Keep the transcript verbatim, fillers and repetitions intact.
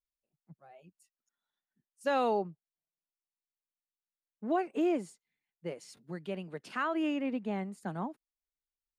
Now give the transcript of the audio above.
right? So what is this? We're getting retaliated against on all